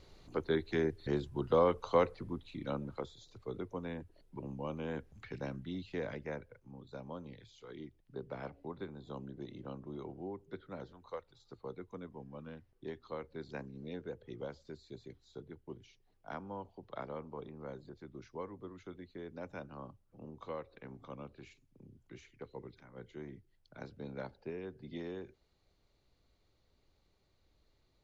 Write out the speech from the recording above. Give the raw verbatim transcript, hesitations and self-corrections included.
خاطر که حزب الله کارتی بود که ایران میخواست استفاده کنه به عنوان پلن بی که اگر زمانی اسرائیل به برخورد نظامی به ایران روی آورد بتونه از اون کارت استفاده کنه به عنوان یک کارت زمینه و پیوست سیاسی اقتصادی خودش. اما خب الان با این وضعیت دشوار روبرو شده که نه تنها اون کارت امکاناتش به شکل قابل توجهی از بین رفته، دیگه